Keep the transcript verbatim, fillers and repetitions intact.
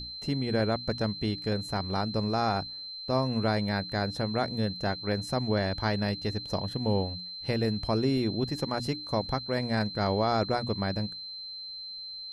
ที่มีรายรับประจำปีเกินสามล้านดอลลาร์ต้องรายงานการชำระเงินจาก Ransomware ภายในเจ็ดสิบสองชั่วโมงเฮเลน พอลลี่วุฒิสมาชิกของพรรคแรงงานกล่าวว่าร่างกฎหมายดัง